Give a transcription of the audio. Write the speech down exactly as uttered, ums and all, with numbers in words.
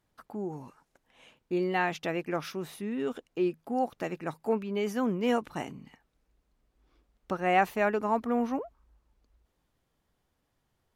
courent. Ils nagent avec leurs chaussures et courent avec leurs combinaisons néoprène. Prêts à faire le grand plongeon ?